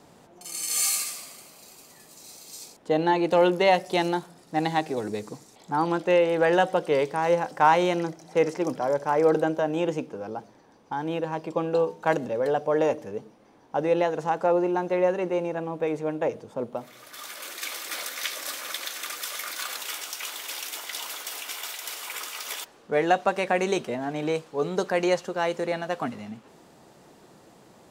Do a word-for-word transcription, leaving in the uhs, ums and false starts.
ಚೆನ್ನಾಗಿ ತೊಳೆದೇ ಅಕ್ಕಿಯನ್ನು ನೆನೆ ಹಾಕಿಕೊಳ್ಬೇಕು. ನಾವು ಮತ್ತು ಈ ಬೆಳ್ಳಪ್ಪಕ್ಕೆ ಕಾಯಿ ಕಾಯಿಯನ್ನು ಸೇರಿಸ್ಲಿಕ್ಕೆ ಉಂಟು. ಆಗ ಕಾಯಿ ಹೊಡೆದಂಥ ನೀರು ಸಿಗ್ತದಲ್ಲ, ಆ ನೀರು ಹಾಕಿಕೊಂಡು ಕಡಿದ್ರೆ ಬೆಳ್ಳಪ್ಪ ಒಳ್ಳೆಯದಾಗ್ತದೆ. ಅದು ಎಲ್ಲಿಯಾದರೂ ಸಾಕಾಗೋದಿಲ್ಲ ಅಂತೇಳಿ ಆದರೆ ಇದೇ ನೀರನ್ನು ಉಪಯೋಗಿಸಿಕೊಂಡ್ರೆ ಆಯಿತು. ಸ್ವಲ್ಪ ಬೆಳ್ಳಪ್ಪಕ್ಕೆ ಕಡಿಲಿಕ್ಕೆ ನಾನಿಲ್ಲಿ ಒಂದು ಕಡಿಯಷ್ಟು ಕಾಯಿ ತುರಿಯನ್ನು ತಗೊಂಡಿದ್ದೇನೆ.